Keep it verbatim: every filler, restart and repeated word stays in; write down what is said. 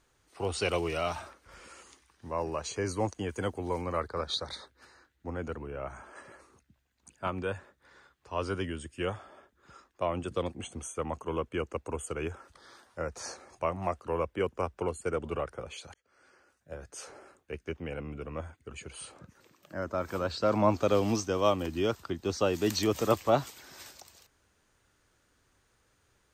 Prosera bu ya. Vallahi şezlong niyetine kullanılır arkadaşlar. Bu nedir bu ya? Hem de taze de gözüküyor. Daha önce tanıtmıştım size Macrolapiotta Prosera'yı. Evet, Macrolapiotta Prosera budur arkadaşlar. Evet, bekletmeyelim müdürümü. Görüşürüz. Evet arkadaşlar, mantar avımız devam ediyor. Clitosaibe geotrapa.